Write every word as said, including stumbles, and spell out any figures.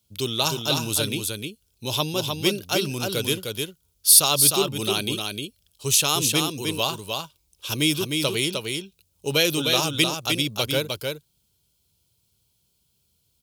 عبداللہ المزنی، محمد بن المنکدر، ثابت البنانی، ہشام بن عروہ، حمید الطویل، عبید اللہ بن ابی بکر